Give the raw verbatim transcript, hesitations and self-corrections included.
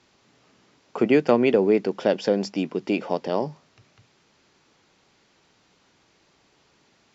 could you tell me the way to Klapsons the Boutique Hotel